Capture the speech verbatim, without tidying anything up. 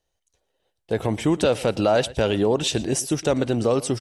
Der Computer vergleicht periodisch den Ist-Zustand mit dem Soll-Zustand.